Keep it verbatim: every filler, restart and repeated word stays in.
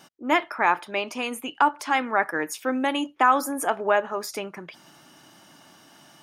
Netcraft maintains the uptime records for many thousands of web hosting computers.